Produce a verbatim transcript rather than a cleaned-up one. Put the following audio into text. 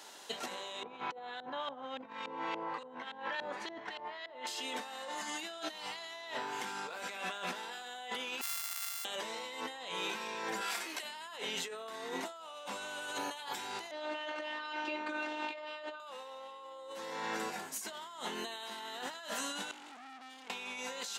たのに困らせてしまうよね。わがままになれない。大丈夫なんてだけ来るけど、そんなはずないでし